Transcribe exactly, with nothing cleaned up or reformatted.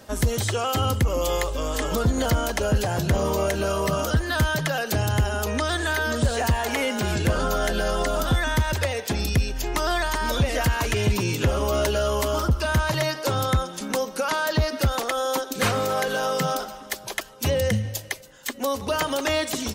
I say shop, mona dollar, low, low, mona dollar, mona dollar, low, low, mona betty, mona betty, low, low, mo call it on, mo call it on, low, low, yeah, mo gba mo meji.